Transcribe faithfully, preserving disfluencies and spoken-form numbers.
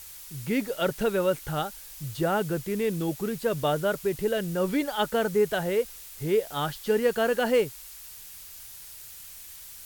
Gig अर्थव्यवस्था ज्या गतीने नोकरीच्या बाजारपेठेला नवीन आकार देत आहे, हे आश्चर्यकारक आहे.